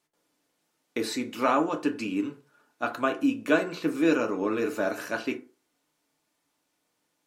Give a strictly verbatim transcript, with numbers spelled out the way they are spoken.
Es i draw at y dyn ac mae ugain llyfr ar ôl i'r ferch allu